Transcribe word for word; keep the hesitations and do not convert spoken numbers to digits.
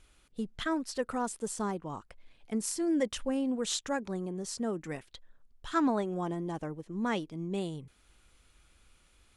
He pounced across the sidewalk, and soon the twain were struggling in the snowdrift, pummeling one another with might and main.